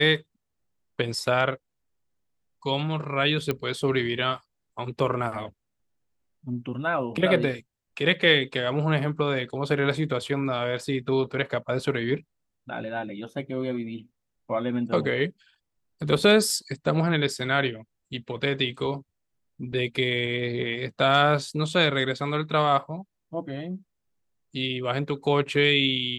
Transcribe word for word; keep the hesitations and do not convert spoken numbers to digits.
Eh, pensar cómo rayos se puede sobrevivir a, a un tornado. Un tornado, ¿Quieres que claro. y- te, quieres que, que hagamos un ejemplo de cómo sería la situación? A ver si tú, tú eres capaz de sobrevivir. Dale, dale, yo sé que voy a vivir. Probablemente Ok. no. Entonces, estamos en el escenario hipotético de que estás, no sé, regresando al trabajo Ok. y vas en tu coche y,